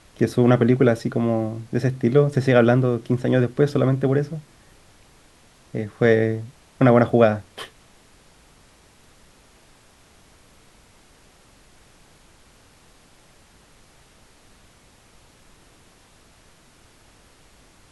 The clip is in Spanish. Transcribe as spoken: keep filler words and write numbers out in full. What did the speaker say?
que es una película así como de ese estilo, se sigue hablando quince años después solamente por eso, eh, fue una buena jugada.